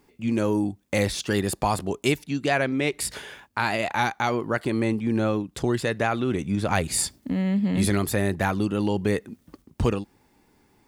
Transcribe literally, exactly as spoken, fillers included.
you know, as straight as possible. If you got a mix, I, I, I would recommend, you know, Tori said dilute it. Use ice. Mm-hmm. You see what I'm saying? Dilute it a little bit. Put a